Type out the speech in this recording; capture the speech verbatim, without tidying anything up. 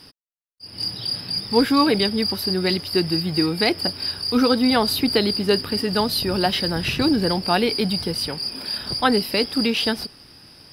Bonjour et bienvenue pour ce nouvel épisode de Vidéo V E T. Aujourd'hui, ensuite à l'épisode précédent sur l'achat d'un chiot, nous allons parler éducation. En effet, tous les chiens sont